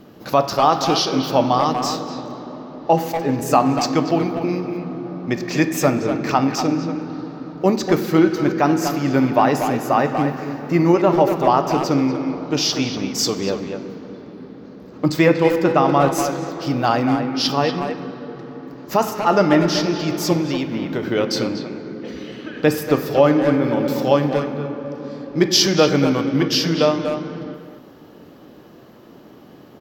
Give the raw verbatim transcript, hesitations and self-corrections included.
Quadratisch im Format, oft in Samt gebunden, mit glitzernden Kanten und gefüllt mit ganz vielen weißen Seiten, die nur darauf warteten, beschrieben zu werden. Und wer durfte damals hineinschreiben? Fast alle Menschen, die zum Leben gehörten. Beste Freundinnen und Freunde, Mitschülerinnen und Mitschüler,